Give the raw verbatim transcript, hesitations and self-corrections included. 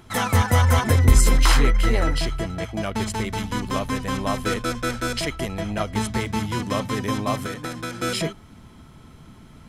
Make me some chicken, chicken McNuggets, baby, you love it and love it. Chicken and nuggets, baby, you love it and love it. Chicken.